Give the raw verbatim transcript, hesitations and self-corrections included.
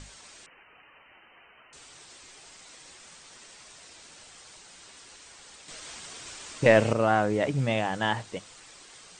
Qué rabia. Y me ganaste.